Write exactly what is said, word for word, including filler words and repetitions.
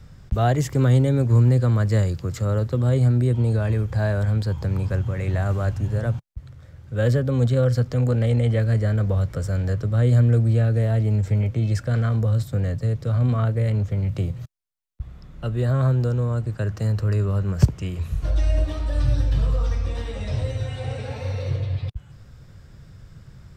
बारिश के महीने में घूमने का मज़ा ही कुछ और। तो भाई हम भी अपनी गाड़ी उठाए और हम सत्यम निकल पड़े इलाहाबाद की तरफ। वैसे तो मुझे और सत्यम को नई नई जगह जाना बहुत पसंद है। तो भाई हम लोग भी आ गए आज इन्फिनिटी, जिसका नाम बहुत सुने थे, तो हम आ गए इन्फिनिटी। अब यहाँ हम दोनों आके करते हैं थोड़ी बहुत मस्ती।